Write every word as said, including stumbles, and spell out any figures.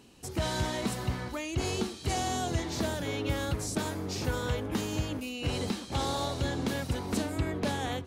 Skies raining down and shutting out sunshine. We need all the nerve to turn back